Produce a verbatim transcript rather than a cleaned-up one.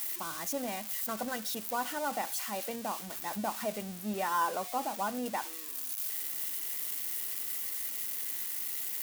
ฟ้าใช่ไหมน้องกำลังคิดว่าถ้าเราแบบใช้เป็นดอกเหมือนแบบดอกไฮเดรนเยียแล้วก็แบบว่ามีแบบ